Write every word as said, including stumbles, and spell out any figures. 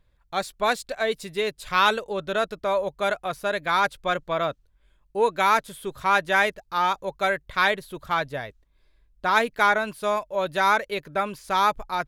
स्पष्ट अछि जे छाल ओदरत तऽ ओकर असर गाछ पर पड़त, ओ गाछ सुखा जायत आ ओकर ठाढ़ि सुखा जायत, ताहि कारणसँ औजार एकदम साफ आ